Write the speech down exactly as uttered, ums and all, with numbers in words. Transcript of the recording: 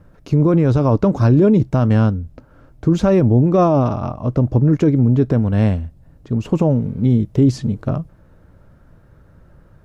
김건희 여사가 어떤 관련이 있다면 둘 사이에 뭔가 어떤 법률적인 문제 때문에 지금 소송이 돼 있으니까